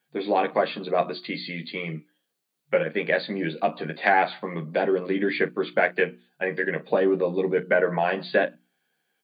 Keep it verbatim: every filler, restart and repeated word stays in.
There's a lot of questions about this T C U team, but I think S M U is up to the task from a veteran leadership perspective. I think they're going to play with a little bit better mindset.